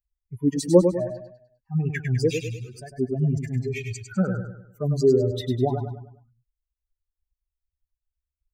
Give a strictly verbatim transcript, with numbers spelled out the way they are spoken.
If we just look at how many transitions, or exactly when these transitions occur from zero to one,